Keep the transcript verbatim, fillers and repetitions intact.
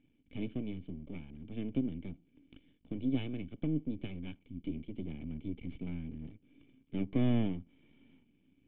แคลิฟอร์เนียสูงกว่านะเพราะฉะนั้นก็เหมือนกับคนที่ย้ายมาเนี่ยเขาต้องมีใจรักจริงๆที่จะย้ายมาที่เทสลานะฮะแล้วก็